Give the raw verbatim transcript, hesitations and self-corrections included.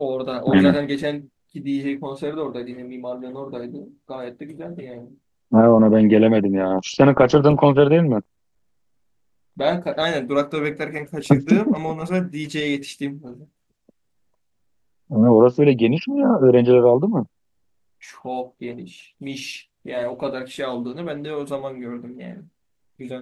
Orada. O Aynen. zaten geçen ki D J konseri de oradaydı. Yine Mimarlığın oradaydı. Gayet de güzeldi yani. Ha, ona ben gelemedim ya. Şu senin kaçırdığın konser değil mi? Ben ka- aynen durakta beklerken kaçırdım ama ondan sonra D J'ye yetiştim. Ha, orası öyle geniş mi ya? Öğrenciler aldı mı? Çok genişmiş. Yani o kadar kişi aldığını ben de o zaman gördüm yani. Güzel.